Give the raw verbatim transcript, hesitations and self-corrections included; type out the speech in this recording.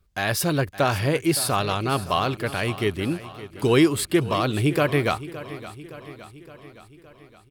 ایسا لگتا ہے اس سالانہ بال کٹائی کے دن کوئی اس کے بال نہیں کاٹے گا۔